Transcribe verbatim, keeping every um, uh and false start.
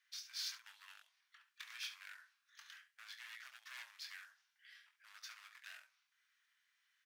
It's this simple little emission there. There's going to be a couple problems here, and let's have a look at that.